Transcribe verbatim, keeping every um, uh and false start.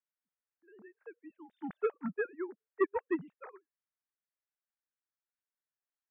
Les très puissants soupçons impériaux est porté disparu.